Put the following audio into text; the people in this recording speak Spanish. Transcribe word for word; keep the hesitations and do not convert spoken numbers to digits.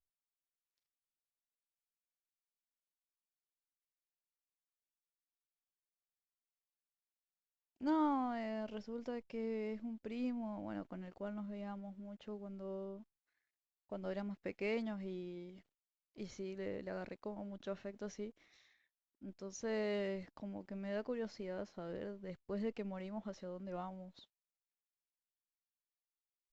No, eh, resulta que es un primo, bueno, con el cual nos veíamos mucho cuando, cuando éramos pequeños y, y sí, le, le agarré como mucho afecto, sí. Entonces, como que me da curiosidad saber después de que morimos hacia dónde vamos.